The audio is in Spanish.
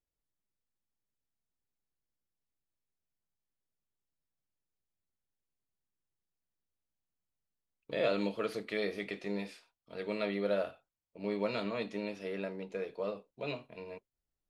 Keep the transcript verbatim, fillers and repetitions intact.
Eh, a lo mejor eso quiere decir que tienes alguna vibra muy buena, ¿no? Y tienes ahí el ambiente adecuado. Bueno,